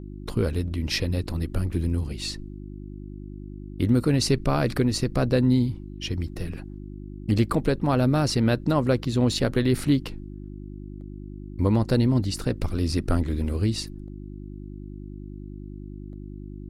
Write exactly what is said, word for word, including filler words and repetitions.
entre eux à l'aide d'une chaînette en épingle de nourrice. « Il ne me connaissait pas, il ne connaissait pas Danny, gémit-elle. Il est complètement à la masse et maintenant, voilà qu'ils ont aussi appelé les flics. » Momentanément distrait par les épingles de nourrice,